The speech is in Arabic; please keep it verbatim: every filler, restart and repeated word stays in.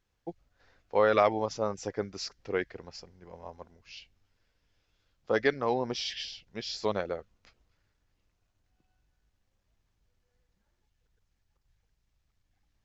فهو يلعبوا مثلا سكند سترايكر مثلا يبقى مع مرموش. فاجن هو مش مش صانع لعب.